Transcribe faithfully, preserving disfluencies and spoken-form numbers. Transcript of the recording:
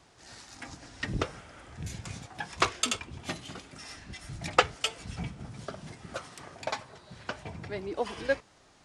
Ik weet niet of het lukt.